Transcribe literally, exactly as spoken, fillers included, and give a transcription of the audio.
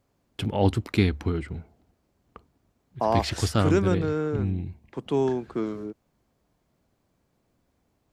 좀 어둡게 보여줘. 그 아 멕시코 사람들의 그러면은 음. 보통 그